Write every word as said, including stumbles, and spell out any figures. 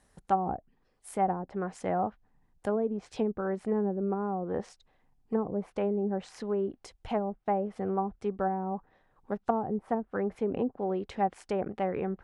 thought, said I to myself. The lady's temper is none of the mildest, notwithstanding her sweet, pale face and lofty brow, where thought and suffering seem equally to have stamped their impress.